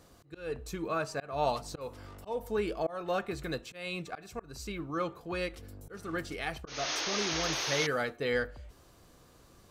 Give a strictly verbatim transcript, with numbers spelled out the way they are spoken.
good to us at all. So hopefully our luck is going to change. I just wanted to see real quick. There's the Richie Ashburn, about twenty-one K right there.